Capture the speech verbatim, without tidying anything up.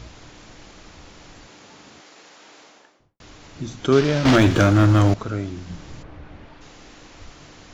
Історія Майдану на Україні.